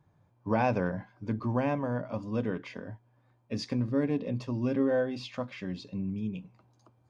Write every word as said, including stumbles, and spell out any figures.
Rather, the grammar of literature is converted into literary structures and meaning.